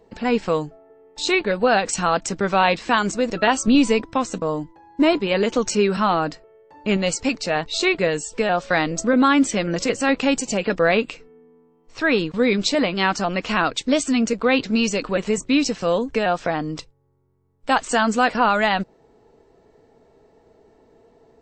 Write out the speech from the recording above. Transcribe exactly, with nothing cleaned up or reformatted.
playful. Suga works hard to provide fans with the best music possible. Maybe a little too hard. In this picture, Suga's girlfriend reminds him that it's okay to take a break. three. Room chilling out on the couch, listening to great music with his beautiful girlfriend. That sounds like R M.